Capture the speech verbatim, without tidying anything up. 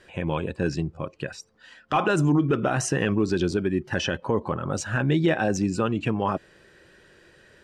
حمایت از این پادکست. قبل از ورود به بحث امروز اجازه بدید تشکر کنم از همه عزیزانی که محبت